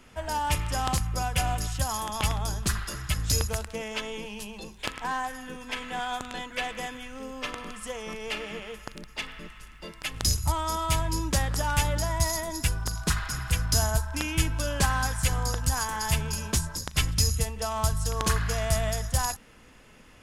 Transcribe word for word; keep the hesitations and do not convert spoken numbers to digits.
A lot of production, sugarcane, aluminum and reggae music. On that island, the people are so nice. You can also get a